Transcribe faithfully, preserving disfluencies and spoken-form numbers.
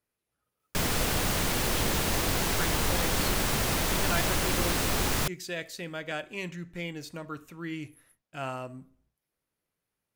And I think the exact same. I got Andrew Payne as number three. Um,